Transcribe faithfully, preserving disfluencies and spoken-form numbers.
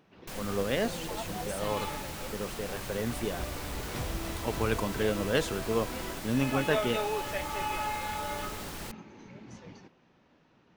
o no lo es, o sea, es un creador de los de referencia, o por el contrario no lo es, sobre todo teniendo en cuenta que